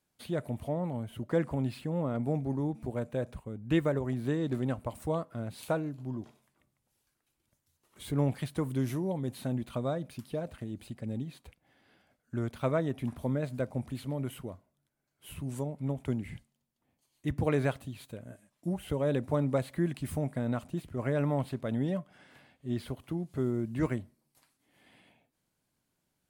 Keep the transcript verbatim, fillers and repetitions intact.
aussi à comprendre sous quelles conditions un bon boulot pourrait être dévalorisé et devenir parfois un sale boulot. Selon Christophe Dejour, médecin du travail, psychiatre et psychanalyste, le travail est une promesse d'accomplissement de soi, souvent non tenue. Et pour les artistes, où seraient les points de bascule qui font qu'un artiste peut réellement s'épanouir et surtout peut durer ?